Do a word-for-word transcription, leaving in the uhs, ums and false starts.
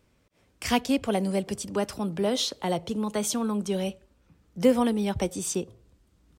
Craquez pour la nouvelle petite boîte ronde blush à la pigmentation longue durée. Devant le meilleur pâtissier.